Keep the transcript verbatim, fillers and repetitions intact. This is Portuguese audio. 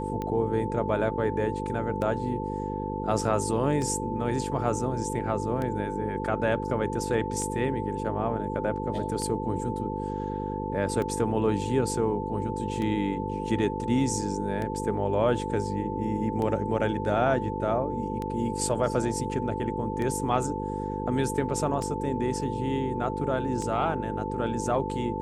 Foucault vem trabalhar com a ideia de que, na verdade, as razões, não existe uma razão, existem razões, né? Cada época vai ter sua episteme, que ele chamava, né? Cada época vai ter o seu conjunto, é, sua epistemologia, o seu conjunto de, de diretrizes, né? Epistemológicas e, e, e moralidade e tal, e, e que só vai fazer sentido naquele contexto, mas, ao mesmo tempo, essa nossa tendência de naturalizar, né? Naturalizar o que